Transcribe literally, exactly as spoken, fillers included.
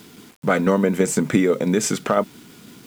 by Norman Vincent Peale, and this is probably